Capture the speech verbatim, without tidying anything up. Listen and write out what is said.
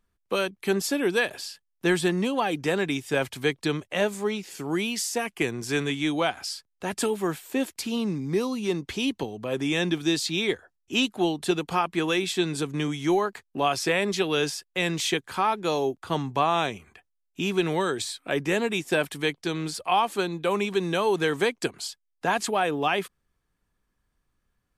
But consider this. There's a new identity theft victim every three seconds in the U S That's over fifteen million people by the end of this year, equal to the populations of New York, Los Angeles, and Chicago combined. Even worse, identity theft victims often don't even know they're victims. That's why life